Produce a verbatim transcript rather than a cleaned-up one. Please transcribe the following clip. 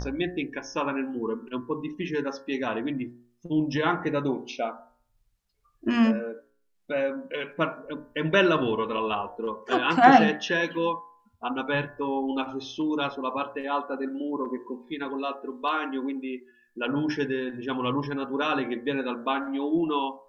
sostanzialmente incassata nel muro, è un po' difficile da spiegare, quindi funge anche da doccia. Mm. Eh, è, è un bel lavoro, tra l'altro, okay. eh, anche se è cieco. Hanno aperto una fessura sulla parte alta del muro che confina con l'altro bagno, quindi la luce, de, diciamo, la luce naturale che viene dal bagno uno